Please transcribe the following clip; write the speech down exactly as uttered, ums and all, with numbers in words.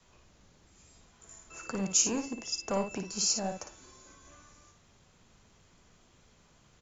включи сто пятьдесят